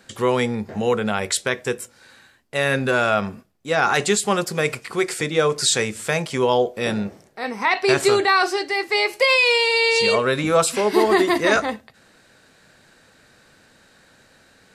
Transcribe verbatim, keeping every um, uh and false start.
growing more than I expected. And um, yeah, I just wanted to make a quick video to say thank you all and... And happy two thousand fifteen! She already was voorbereid, yeah.